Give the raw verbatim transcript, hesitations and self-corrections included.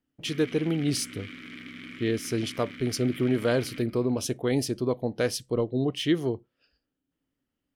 determinista. Porque se a gente está pensando que o universo tem toda uma sequência e tudo acontece por algum motivo,